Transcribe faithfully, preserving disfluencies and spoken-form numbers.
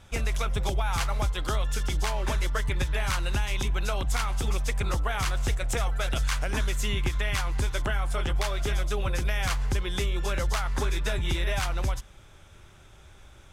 in the club to go wild. I watch the girls tootsie roll when they breaking it down, and I ain't leaving no time to them sticking around. I shake a tail feather and let me see you get down to the ground. Soldier boy, yeah, I'm doing it now. Let me lean with it, rock with it, Dougie it out, and watch.